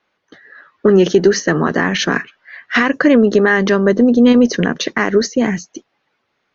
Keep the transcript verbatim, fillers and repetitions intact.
اون یکی دوست مادر شوهر، هر کاری میگی من انجام بده میگی نمیتونم، چه عروسی هستی.